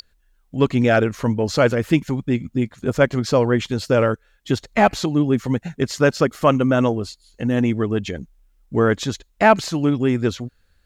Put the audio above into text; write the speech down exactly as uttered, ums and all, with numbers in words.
looking at it from both sides. I think the, the, the effective accelerationists that are just absolutely from it's that's like fundamentalists in any religion, where it's just absolutely this